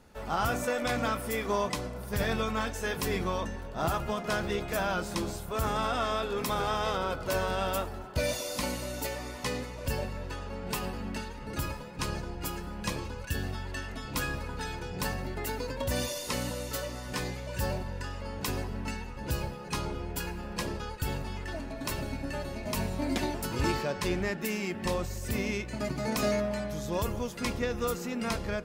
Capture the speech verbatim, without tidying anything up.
Άσε με να φύγω, θέλω να ξεφύγω από τα δικά σου σφάλματα. Είχα την εντύπωση τους όρκους που είχε δώσει να κρατήσει